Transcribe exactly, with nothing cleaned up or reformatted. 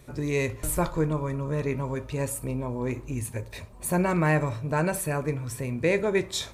raduje svakoj novoj nuveri, novoj pjesmi, novoj izvedbi. Sa nama evo danas Eldin Husein Begović,